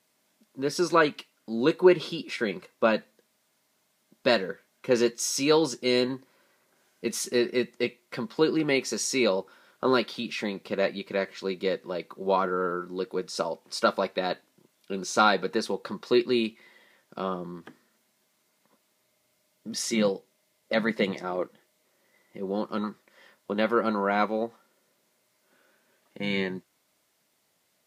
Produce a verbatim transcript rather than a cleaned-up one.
This is like liquid heat shrink, but better, because it seals in. It's it, it it completely makes a seal. Unlike heat shrink, you could actually get like water, liquid salt, stuff like that inside, but this will completely um, seal everything out. It won't un will never unravel, and